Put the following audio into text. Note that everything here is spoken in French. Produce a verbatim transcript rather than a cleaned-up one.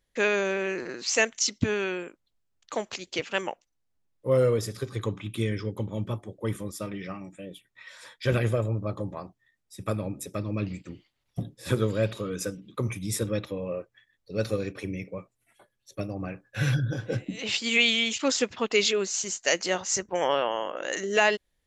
que c'est un petit peu compliqué, vraiment. Ouais, ouais, c'est très très compliqué. Je ne comprends pas pourquoi ils font ça, les gens. Enfin, je je n'arrive vraiment pas à comprendre. C'est pas norm- c'est pas normal du tout. Ça devrait être, ça- comme tu dis, ça doit être, euh, ça doit être réprimé, quoi. C'est pas normal. Et puis, il faut se protéger aussi, c'est-à-dire, c'est bon, euh, là.